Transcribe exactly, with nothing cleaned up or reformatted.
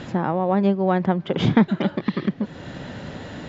So I want you to go and some church.